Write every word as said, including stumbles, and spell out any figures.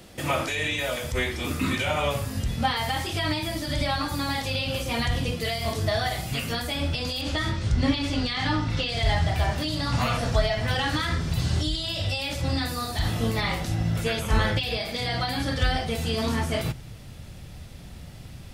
¿Qué materia? ¿Es proyecto inspirado? Va, básicamente nosotros llevamos una materia que se llama arquitectura de computadoras. Entonces en esta nos enseñaron que era la placa Arduino, ah. que se podía programar y es una nota final de esa materia, de la cual nosotros decidimos hacer